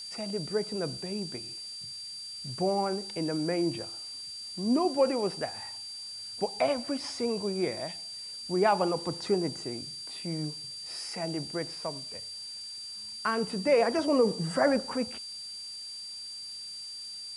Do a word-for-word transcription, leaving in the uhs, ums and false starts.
celebrating a baby born in a manger. Nobody was there. But every single year, we have an opportunity to celebrate something. And today, I just want to very quick